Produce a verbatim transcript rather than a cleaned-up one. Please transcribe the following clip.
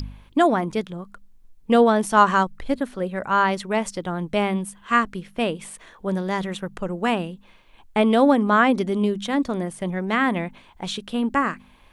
No one did look. No one saw how pitifully her eyes rested on Ben's happy face when the letters were put away, and no one minded the new gentleness in her manner as she came back.